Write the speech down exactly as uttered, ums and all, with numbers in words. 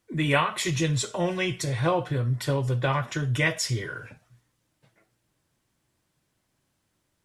The oxygen's only to help him till the doctor gets here.